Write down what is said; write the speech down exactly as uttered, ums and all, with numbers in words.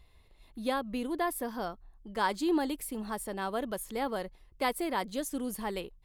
या बिरुदासह गाजी मलिक सिंहासनावर बसल्यावर त्याचे राज्य सुरू झाले.